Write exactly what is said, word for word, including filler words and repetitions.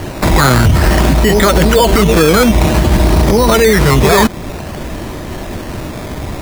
He's got the coffin burn. What are you doing?